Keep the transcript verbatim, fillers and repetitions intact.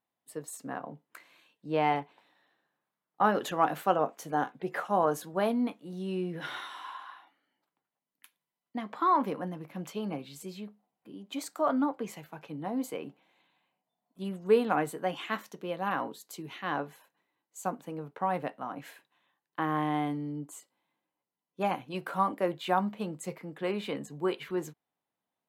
of smell. Yeah, I ought to write a follow-up to that, because when you... Now, part of it when they become teenagers is you, you just got to not be so fucking nosy. You realise that they have to be allowed to have something of a private life. And yeah, you can't go jumping to conclusions, which was